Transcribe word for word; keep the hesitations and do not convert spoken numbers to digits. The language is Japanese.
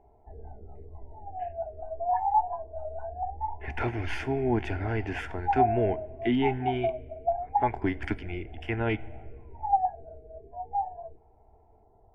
多分そうじゃないですかね。多分もう永遠に韓国行くときに行けない